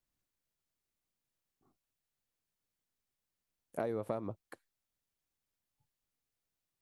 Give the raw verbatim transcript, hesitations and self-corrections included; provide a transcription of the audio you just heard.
ايوه فاهمه.